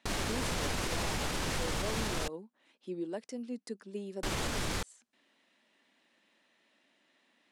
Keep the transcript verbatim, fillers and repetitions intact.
Although no, he reluctantly took leave at the palace.